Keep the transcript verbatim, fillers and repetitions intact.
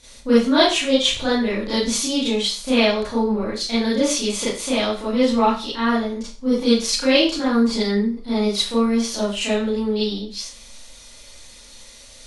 With much rich plunder the besiegers sailed homewards, and Odysseus set sail for his rocky island, with its great mountain and its forests of trembling leaves.